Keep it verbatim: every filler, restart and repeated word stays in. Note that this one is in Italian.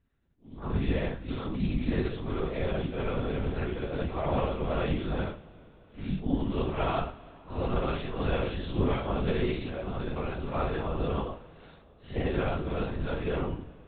il punto tra cosa facciamo della cesura, quando lei, quando le parole quando no, se la tua